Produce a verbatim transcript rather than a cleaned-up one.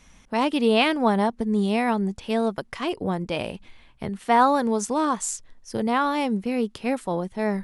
Raggedy Ann went up in the air on the tail of a kite one day and fell and was lost, so now I am very careful with her.